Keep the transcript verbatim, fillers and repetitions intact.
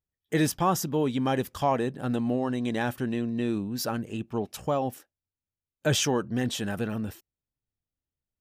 It is possible you might have caught it on the morning and afternoon news on April twelfth, a short mention of it on the